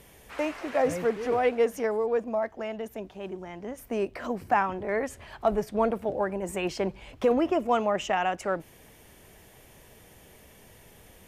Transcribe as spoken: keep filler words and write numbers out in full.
Thank you guys Thank for you. joining us here. We're with Mark Landis and Katie Landis, the co-founders of this wonderful organization. Can we give one more shout out to our